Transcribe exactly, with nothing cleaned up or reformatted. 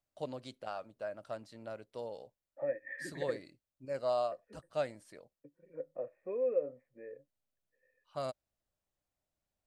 このギターみたいな感じになると、はい。すごい値が高いんですよ。あ、そうなんですね。はい。